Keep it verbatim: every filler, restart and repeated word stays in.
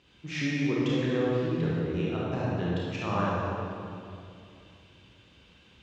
She would take no heed of the abandoned child.